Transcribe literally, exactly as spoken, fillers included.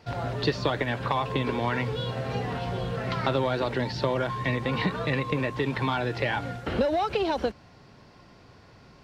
just so I can have coffee in the morning. Otherwise, I'll drink soda, anything, anything that didn't come out of the tap. Milwaukee Health